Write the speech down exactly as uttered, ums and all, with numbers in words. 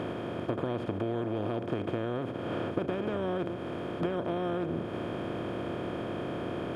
across the board will help take care of. But then there are there are